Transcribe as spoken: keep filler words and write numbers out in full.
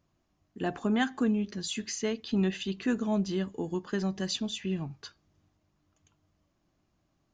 La première connut un succès qui ne fit que grandir aux représentations suivantes.